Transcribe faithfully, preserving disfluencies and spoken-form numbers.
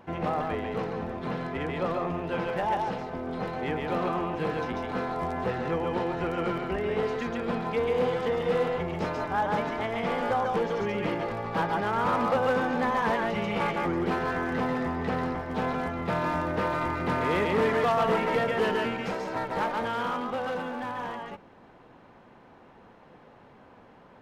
Hier komt de gas, hier komt de tea. There's no other place to get it. At the end of the street, at number ninety-three. Everybody get the leaks at number